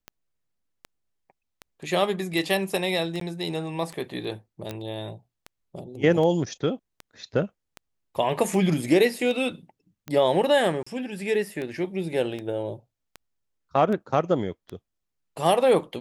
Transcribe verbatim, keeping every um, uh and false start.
Kış abi biz geçen sene geldiğimizde inanılmaz kötüydü bence yani. Niye, ne Berlin'de. olmuştu kışta? Kanka full rüzgar esiyordu. Yağmur da yağmıyor. Full rüzgar esiyordu. Çok rüzgarlıydı ama. Kar, kar da mı yoktu? Kar da yoktu.